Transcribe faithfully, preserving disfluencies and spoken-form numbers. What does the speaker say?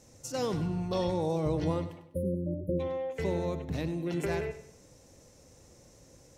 Some more want food for penguins that